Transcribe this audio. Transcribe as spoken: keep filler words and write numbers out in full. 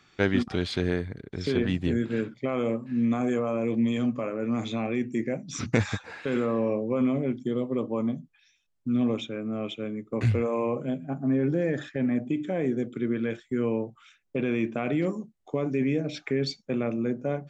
He visto ese, ese Sí, que vídeo. dices, claro, nadie va a dar un millón para ver unas analíticas, pero bueno, el tío lo propone. No lo sé, no lo sé, Nico. Pero eh, a a nivel de genética y de privilegio hereditario, ¿cuál dirías que es el atleta